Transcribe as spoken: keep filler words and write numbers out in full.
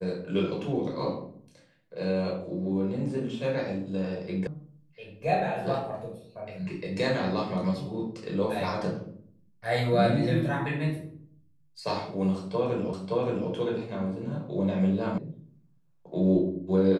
للعطور اه آه، وننزل شارع ال- الج- الجامع الاحمر تقصد حضرتك؟ الجامع الأحمر مظبوط اللي هو في ايوه، العتبة. ايوه اللي ننزل بتروح بالمترو. صح، ونختار ال- نختار العطور اللي احنا عاوزينها ونعمل لها و...